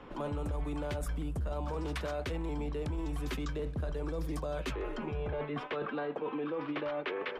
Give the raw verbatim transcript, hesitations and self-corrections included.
Man, none of we not speak, and money talk. Enemy, them easy, if he dead, cause them love you back. Me in the spotlight, but me love you, dog.